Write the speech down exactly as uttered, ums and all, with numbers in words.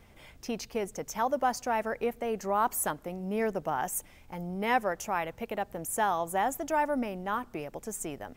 Teach kids to tell the bus driver if they drop something near the bus and never try to pick it up themselves, as the driver may not be able to see them.